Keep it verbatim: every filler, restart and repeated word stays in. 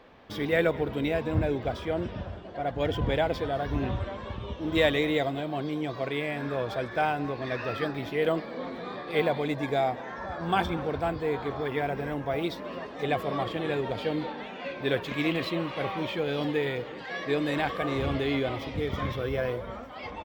La posibilidad y la oportunidad de tener una educación para poder superarse, la verdad que un, un día de alegría cuando vemos niños corriendo, saltando, con la actuación que hicieron. Es la política más importante que puede llegar a tener un país, es la formación y la educación de los chiquilines sin perjuicio de dónde, de dónde nazcan y de dónde vivan. Así que son esos días de